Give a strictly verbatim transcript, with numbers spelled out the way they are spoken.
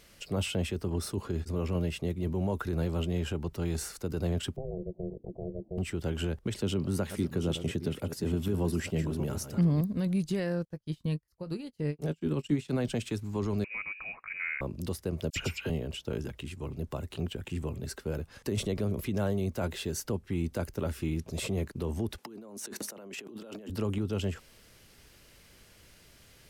Na szczęście to był suchy, zmrożony śnieg, nie był mokry, najważniejsze, bo to jest wtedy największy pięciu, także myślę, że za chwilkę zacznie się też akcja wywozu śniegu z miasta. Mhm. No gdzie taki śnieg składujecie? Znaczy, oczywiście najczęściej jest wywożony dostępne przestrzenie, czy to jest jakiś wolny parking, czy jakiś wolny skwer. Ten śnieg finalnie i tak się stopi, i tak trafi ten śnieg do wód płynących. Staramy się udrażniać drogi, udrażniać